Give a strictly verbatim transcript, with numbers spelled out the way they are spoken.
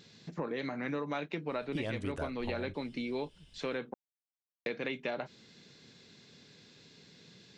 problemas. No es normal que, por darte un ejemplo, cuando ya hablé contigo sobre etcétera y te harás